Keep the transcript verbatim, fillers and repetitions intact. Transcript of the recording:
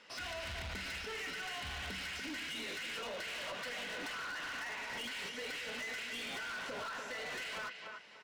So I said